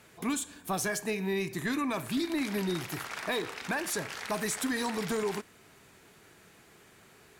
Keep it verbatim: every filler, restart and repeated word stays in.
Plus van zes negenennegentig euro naar vier negenennegentig. Hé, hey, mensen, dat is tweehonderd euro.